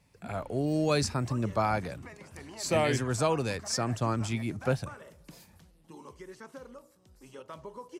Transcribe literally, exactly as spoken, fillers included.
are always hunting a bargain. So and as a result of that, sometimes you get bitten.